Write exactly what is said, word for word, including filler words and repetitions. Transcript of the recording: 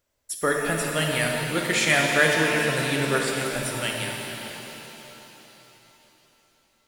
Pittsburgh, Pennsylvania, Wickersham graduated from the University of Pennsylvania.